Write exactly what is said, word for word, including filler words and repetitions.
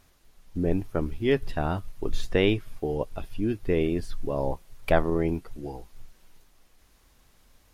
Men from Hirta would stay for a few days while gathering wool.